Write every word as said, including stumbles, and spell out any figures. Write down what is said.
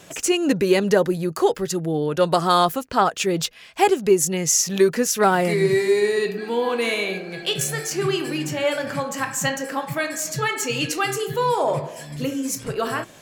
Accepting the B M W Corporate Award on behalf of Partridge, Head of Business, Lucas Ryan. Good morning. It's the T U I Retail and Contact Centre Conference twenty twenty-four. Please put your hand...